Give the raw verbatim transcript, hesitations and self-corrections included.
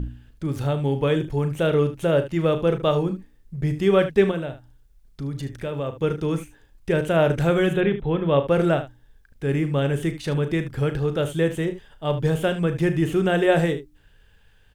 तुझा मोबाईल फोनचा रोजचा अतिवापर पाहून भीती वाटते मला. तू जितका वापरतोस त्याचा अर्धा वेळ जरी फोन वापरला तरी मानसिक क्षमतेत घट होत असल्याचे अभ्यासांमध्ये दिसून आले आहे.